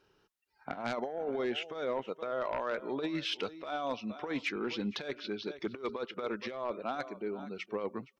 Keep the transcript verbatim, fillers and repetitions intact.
I have always felt that there are at least a thousand preachers in Texas that could do a much better job than I could do on this program.